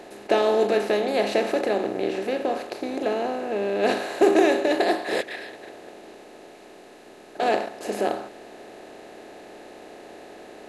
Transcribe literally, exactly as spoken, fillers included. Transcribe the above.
T'as un repas de famille, à chaque fois t'es là en mode mais je vais voir qui là euh... Ouais, c'est ça.